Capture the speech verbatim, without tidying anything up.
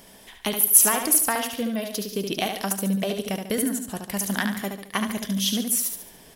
Als zweites Beispiel möchte ich dir die Ad aus dem Baby Gut Business Podcast von Ann-Kathrin Schmitz